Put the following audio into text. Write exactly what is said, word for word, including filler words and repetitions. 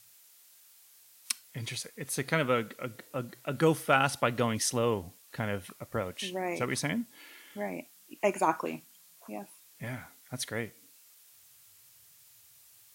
Interesting. It's a kind of a, a, a, a go fast by going slow kind of approach. Right. Is that what you're saying? Right. Exactly. Yes. Yeah, that's great.